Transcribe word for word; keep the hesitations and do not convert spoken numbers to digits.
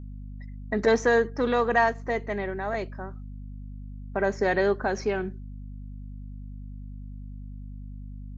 Entonces tú lograste tener una beca para estudiar educación.